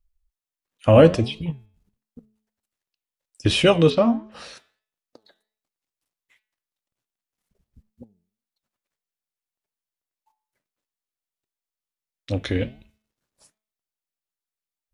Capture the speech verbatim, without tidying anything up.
Ah ouais, t'es sûr? T'es sûr de ça? Ok.